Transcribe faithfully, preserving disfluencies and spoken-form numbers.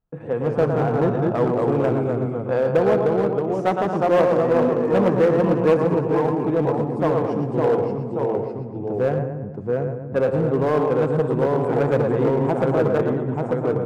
مثلا عدد او دوت دوت الساعه خمس دقايق خمس دقايق كده ممكن تسعة وعشرين دولار. انت فاهم انت فاهم ثلاثين دولار ثلاثين دولار حاجه أربعين حسب حسب